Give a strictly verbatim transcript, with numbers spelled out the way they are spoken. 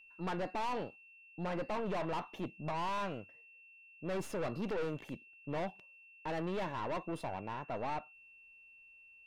มันจะต้องมันจะต้องยอมรับผิดบ้างในส่วนที่ตัวเองผิดเนาะอันนี้อย่าหาว่ากูสอนนะแต่ว่า